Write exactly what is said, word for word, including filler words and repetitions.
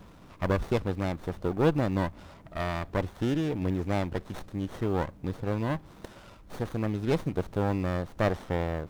Обо всех мы знаем все что угодно, но о Порфирии мы не знаем практически ничего. Но все равно все, что нам известно, то что он старше